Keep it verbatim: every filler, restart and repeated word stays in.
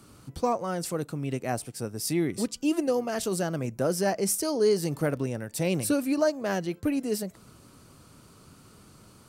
plot lines for the comedic aspects of the series, which even though Mashless Anime does that, it still is incredibly entertaining. So if you like magic, pretty decent